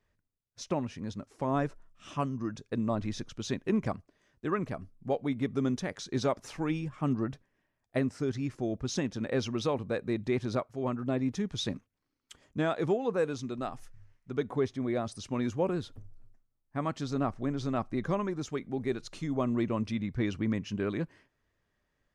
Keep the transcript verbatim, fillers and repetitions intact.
Astonishing, isn't it? five hundred ninety-six percent. Income. Their income, what we give them in tax, is up three hundred thirty-four percent. And as a result of that, their debt is up four hundred eighty-two percent. Now, if all of that isn't enough, the big question we asked this morning is, what is? How much is enough? When is enough? The economy this week will get its Q one read on G D P, as we mentioned earlier.